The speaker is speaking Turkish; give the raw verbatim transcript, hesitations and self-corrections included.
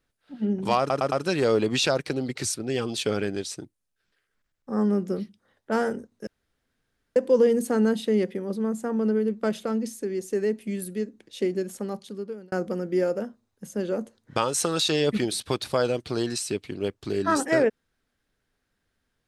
Hmm, Vardır ya öyle bir şarkının bir kısmını yanlış öğrenirsin. anladım. Ben rap olayını senden şey yapayım. O zaman sen bana böyle bir başlangıç seviyesi rap yüz bir şeyleri sanatçıları öner bana bir ara. Mesaj at. Ben sana şey yapayım, Spotify'dan playlist yapayım, rap Ha playlisti. evet.